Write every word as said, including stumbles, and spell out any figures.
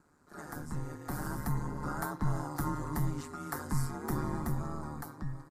Trazer pra